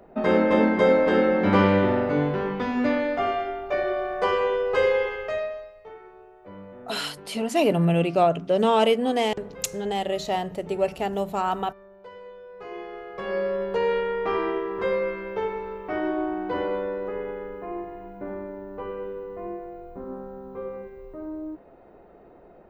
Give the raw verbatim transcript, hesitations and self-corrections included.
Oddio, lo sai che non me lo ricordo? No, re- non è, non è recente, è di qualche anno fa, ma